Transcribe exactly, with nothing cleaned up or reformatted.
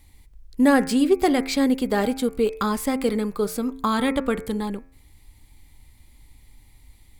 నా జీవిత లక్ష్యానికి దారి చూపే ఆశాకిరణం కోసం ఆరాటపడుతున్నాను.